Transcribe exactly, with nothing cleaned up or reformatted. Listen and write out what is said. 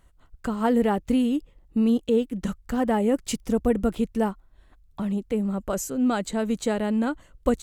काल रात्री मी एक धक्कादायक चित्रपट बघितला आणि तेव्हापासून माझ्या विचारांना पछाडीच आली आहे.